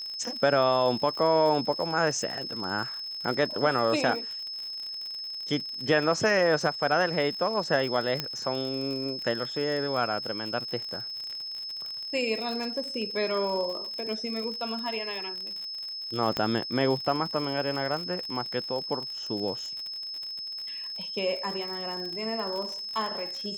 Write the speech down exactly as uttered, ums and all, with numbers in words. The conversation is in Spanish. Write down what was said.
Sí, pero un poco, un poco más decente, más. Aunque, bueno, o sea, Sí, qui- yéndose, o sea, fuera del hate y todo, o sea, igual es, son Taylor Swift y Guara, tremenda artista. sí, realmente sí, pero, pero sí me gusta más Ariana Grande. No, también, me gusta más también Ariana Grande, más que todo por su voz. Es que Ariana Grande tiene la voz arrechísima.